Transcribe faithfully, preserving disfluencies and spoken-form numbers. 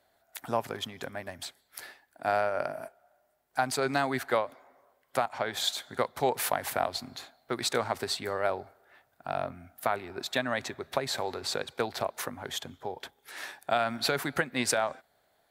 Love those new domain names. Uh, and so now we've got that host, we've got port five thousand, but we still have this U R L um, value that's generated with placeholders, so it's built up from host and port. Um, so if we print these out,